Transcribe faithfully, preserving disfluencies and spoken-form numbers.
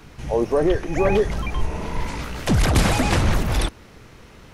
Oh, he's right here. He's right here.